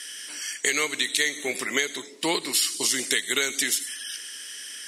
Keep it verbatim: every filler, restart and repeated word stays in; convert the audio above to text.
Em nome de quem cumprimento todos os integrantes